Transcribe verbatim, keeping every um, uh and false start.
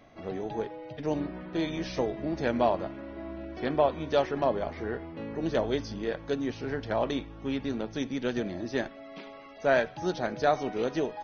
说优惠。其中对于手工填报的，填报预交申报表时，中小微企业根据实施条例规定的最低折旧年限，在资产加速折旧